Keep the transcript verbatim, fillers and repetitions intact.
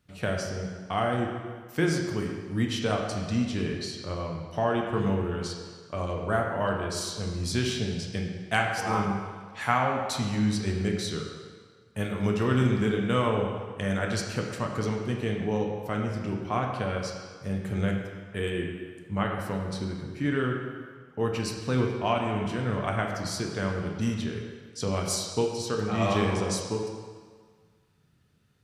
Casting, I physically reached out to D Js, um, party promoters, uh, rap artists, and musicians, and asked them how to use a mixer. And a majority of them didn't know, and I just kept trying, because I'm thinking, well, if I need to do a podcast and connect a microphone to the computer, or just play with audio in general, I have to sit down with a D J. So I spoke to certain oh. D Js, I spoke